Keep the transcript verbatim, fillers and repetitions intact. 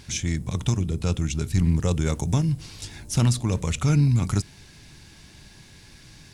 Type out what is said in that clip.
și actorul de teatru și de film Radu Iacoban, s-a născut la Pașcani, a crescut